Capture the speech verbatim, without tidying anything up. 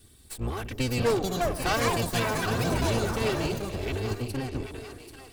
smart టీవీలో